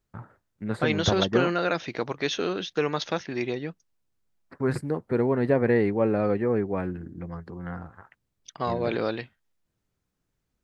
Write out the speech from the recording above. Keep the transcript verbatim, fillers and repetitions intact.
No sé Ay, no montarla sabes poner yo. una gráfica, porque eso es de lo más fácil, diría yo. Pues no, pero bueno, ya veré. Igual lo hago yo, igual lo mando una Ah, vale, mierda. vale.